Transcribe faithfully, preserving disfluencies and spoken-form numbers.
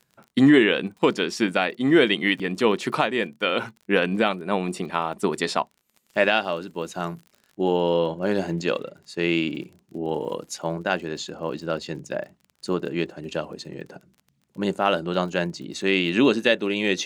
音乐人，或者是在音乐领域研究区块链的人这样子。那我们请他自我介绍。嗨，大家好，我是博昌，我玩乐团很久了，所以我从大学的时候一直到现在做的乐团就叫回声乐团。我们也发了很多张专辑，所以如果是在独立音乐圈